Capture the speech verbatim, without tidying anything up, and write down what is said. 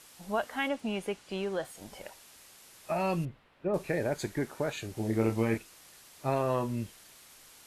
What kind of music do you listen to? Um, okay, that's a good question before we go to break. Um,